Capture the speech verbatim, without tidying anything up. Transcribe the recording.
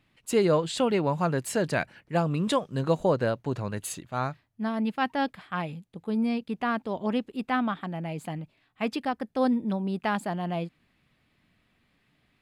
借由狩猎文化的策展，让民众能够获得不同的启发。那你发的海，都可以kita to orip ita mahananay san，还这个个ton nomita sananay。